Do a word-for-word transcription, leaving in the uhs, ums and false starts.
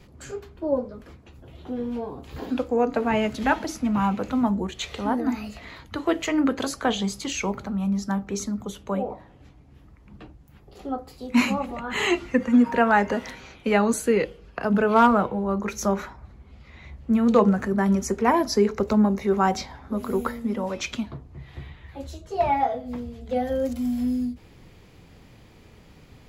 Чуть-чуть снимать. Так вот, давай я тебя поснимаю, а потом огурчики, ладно? Давай. Ты хоть что-нибудь расскажи, стишок там, я не знаю, песенку спой. О. Смотри, трава. Это не трава, это я усы обрывала у огурцов. Неудобно, когда они цепляются, их потом обвивать вокруг веревочки. Хотите?